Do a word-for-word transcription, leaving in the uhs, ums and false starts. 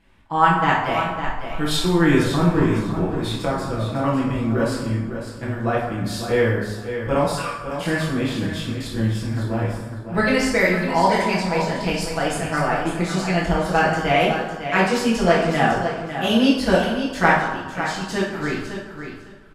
on that day. On that day. Her story is unbelievable because she talks about not only being rescued and her life being spared, but also the transformation that she experienced in her life. We're going to spare you from all the transformation that takes place in her life because she's going to tell us about it today. I just need to let you know, Amy took tragedy, she took grief.